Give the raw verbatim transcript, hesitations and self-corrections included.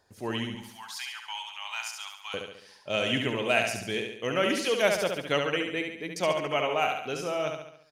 before you before Senior Bowl and all that stuff. But uh, you can relax a bit. Or no, you still got stuff to cover. They they they talking about a lot. Let's uh